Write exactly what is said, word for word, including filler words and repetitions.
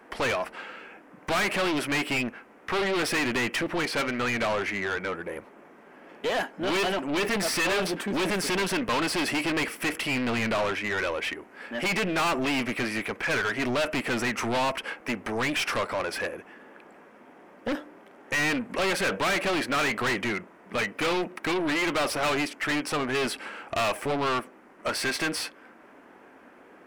playoff. Brian Kelly was making, per U S A Today, two point seven million dollars a year at Notre Dame. Yeah. No, with with incentives with incentives and bonuses, he can make fifteen million dollars a year at L S U. Yeah. He did not leave because he's a competitor. He left because they dropped the Brinks truck on his head. Yeah. And like I said, Brian Kelly's not a great dude. Like, go go read about how he's treated some of his uh, former assistants.